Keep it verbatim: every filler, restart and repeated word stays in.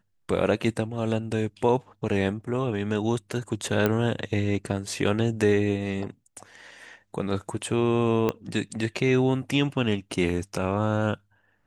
Pues ahora que estamos hablando de pop, por ejemplo, a mí me gusta escuchar una- eh, canciones de... Cuando escucho... Yo, yo es que hubo un tiempo en el que estaba